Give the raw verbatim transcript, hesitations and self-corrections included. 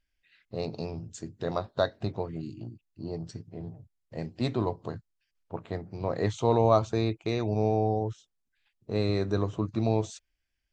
en, en sistemas tácticos y, y en, si- en- en títulos, pues, porque no, eso lo hace que unos eh, de los últimos